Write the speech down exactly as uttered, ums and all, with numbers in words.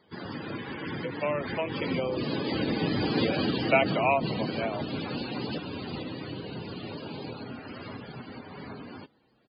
As far as function goes, yeah, back to optimum now.